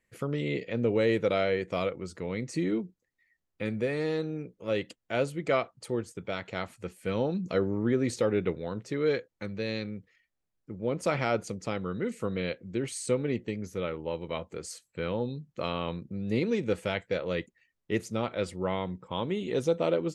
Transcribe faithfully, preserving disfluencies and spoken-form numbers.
for me in the way that I thought it was going to. And then, like, as we got towards the back half of the film, I really started to warm to it. And then once I had some time removed from it, there's so many things that I love about this film. Um, namely the fact that, like, it's not as rom-commy as I thought it was